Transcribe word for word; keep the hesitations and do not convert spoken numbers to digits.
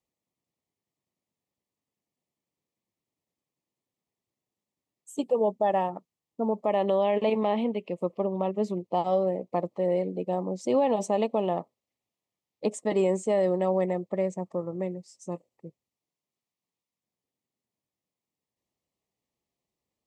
Sí, como para, como para no dar la imagen de que fue por un mal resultado de parte de él, digamos. Y bueno, sale con la experiencia de una buena empresa, por lo menos. O sea, que